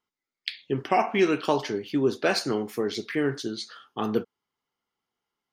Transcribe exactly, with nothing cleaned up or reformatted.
In popular culture, he was best known for his appearances on "The